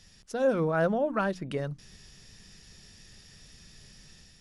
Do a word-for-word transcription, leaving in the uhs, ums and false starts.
So, I'm all right again.